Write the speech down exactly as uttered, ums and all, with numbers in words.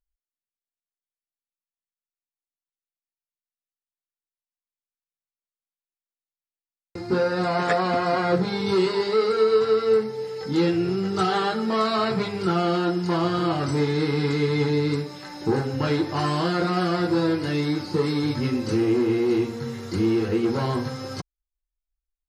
என் ஆன்மாவின் ஆன்மாவே உம்மை ஆராதனை செய்கின்றேன் இறைவா.